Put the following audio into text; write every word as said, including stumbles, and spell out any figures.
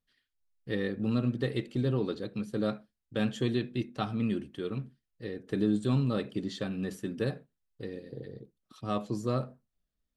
E, bunların bir de etkileri olacak. Mesela ben şöyle bir tahmin yürütüyorum. E, televizyonla gelişen nesilde e, hafıza